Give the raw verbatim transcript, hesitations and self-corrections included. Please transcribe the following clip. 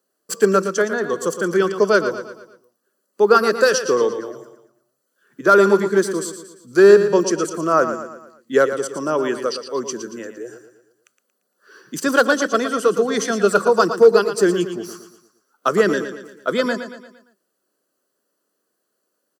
w tym nadzwyczajnego, co w tym wyjątkowego? Poganie też to robią. I dalej mówi Chrystus, wy bądźcie doskonali, jak doskonały jest wasz Ojciec w niebie. I w tym fragmencie Pan Jezus odwołuje się do zachowań pogan i celników. A wiemy, a wiemy,